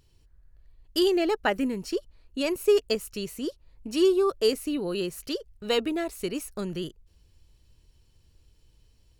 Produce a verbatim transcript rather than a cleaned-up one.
ఈ నెల పది నుంచి ఎన్సీఎస్టీసీ జెయూఏసీవోఎస్టీ వెబినార్ సిరీస్ ఉంది.